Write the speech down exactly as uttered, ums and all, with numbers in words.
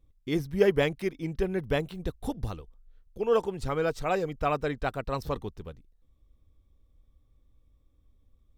SBI ব্যাঙ্কের internet ব্যাঙ্কিংটা খুব ভালো। কোনোরকম ঝামেলা ছাড়াই আমি তাড়াতাড়ি টাকা ট্রান্সফার করতে পারি।